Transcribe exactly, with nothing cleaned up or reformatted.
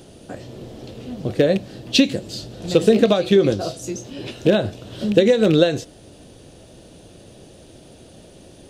Okay? Chickens. So think about humans. Yeah. They gave them lens.